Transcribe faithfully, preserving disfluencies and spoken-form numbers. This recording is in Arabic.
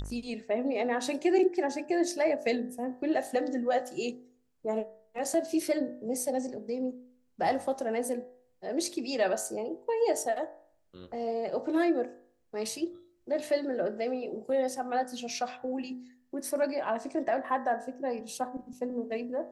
كتير، فاهمني؟ يعني عشان كده، يمكن عشان كده مش لاقيه فيلم، فاهم؟ كل الافلام دلوقتي ايه يعني؟ مثلا في فيلم لسه نازل قدامي، بقاله فتره نازل، آه، مش كبيره بس يعني كويسه، مم. آه، اوبنهايمر. ماشي، ده الفيلم اللي قدامي وكل الناس عماله ترشحه لي. واتفرجي على فكره، انت اول حد على فكره يرشح لي الفيلم الغريب ده.